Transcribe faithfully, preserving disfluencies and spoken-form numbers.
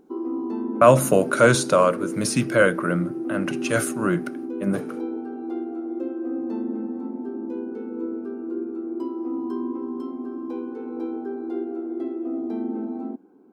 Balfour co-starred with Missy Peregrym and Jeff Roop in the